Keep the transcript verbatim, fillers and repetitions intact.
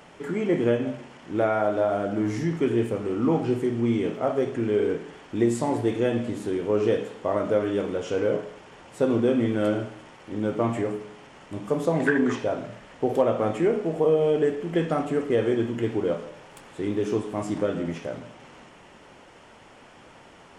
cuis les graines, la, la, le jus que j'ai fait, l'eau que j'ai fait bouillir avec l'essence des graines qui se rejette par l'intermédiaire de la chaleur, ça nous donne une, une peinture. Donc comme ça on faisait au Mishkan. Pourquoi la peinture? Pour euh, les, toutes les teintures qu'il y avait de toutes les couleurs. C'est une des choses principales du Mishkan.